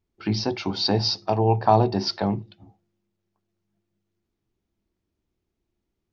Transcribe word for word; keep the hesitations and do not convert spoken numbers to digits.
Prisau trowsus ar ôl cael y disgownt.